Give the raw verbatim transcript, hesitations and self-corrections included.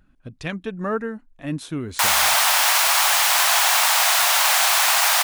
attempted murder, and suicide.